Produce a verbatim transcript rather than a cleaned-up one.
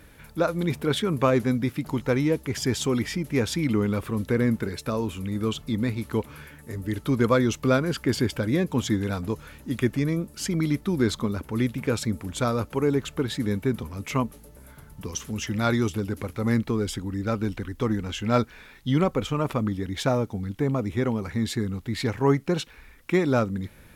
La administración Biden dificultaría que se solicite asilo en la frontera entre Estados Unidos y México en virtud de varios planes que se estarían considerando y que tienen similitudes con las políticas impulsadas por el expresidente Donald Trump. Dos funcionarios del Departamento de Seguridad del Territorio Nacional y una persona familiarizada con el tema dijeron a la agencia de noticias Reuters que la administración